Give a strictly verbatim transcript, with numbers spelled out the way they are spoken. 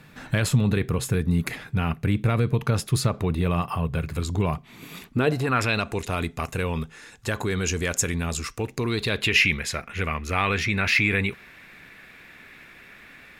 A ja som Ondrej Prostredník. Na príprave podcastu sa podieľa Albert Vrzgula. Nájdete nás aj na portáli Patreon. Ďakujeme, že viacerí nás už podporujete a tešíme sa, že vám záleží na šírení